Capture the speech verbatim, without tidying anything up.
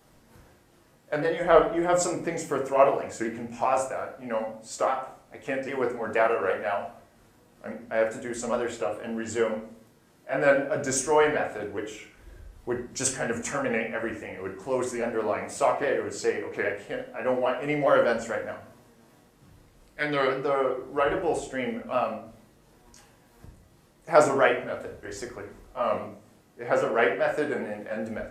And then you have, you have some things for throttling, so you can pause that. You know, stop. I can't deal with more data right now. I'm, I have to do some other stuff, and resume. And then a destroy method, which would just kind of terminate everything. It would close the underlying socket. It would say, okay, I can't, I don't want any more events right now. And the, the writable stream um, has a write method, basically. Um, it has a write method and an end method.